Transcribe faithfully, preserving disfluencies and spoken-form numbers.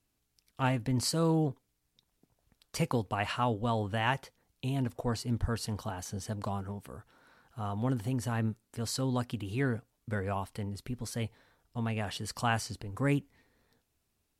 I've been so tickled by how well that and, of course, in-person classes have gone over. Um, one of the things I feel so lucky to hear very often is people say, oh my gosh, this class has been great.